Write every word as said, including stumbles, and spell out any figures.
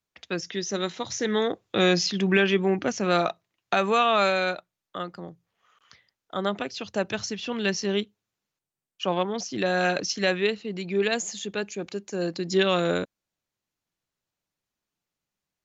Parce que ça va forcément, heu, si le doublage est bon ou pas, ça va avoir, heu, un comment? Un impact sur ta perception de la série. Genre vraiment si la si la V F est dégueulasse, je sais pas, tu vas peut-être, heu, te dire, heu